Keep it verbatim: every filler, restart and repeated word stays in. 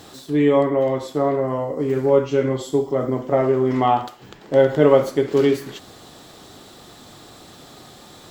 Svi ono, sve ono je vođeno sukladno pravilima Hrvatske turističke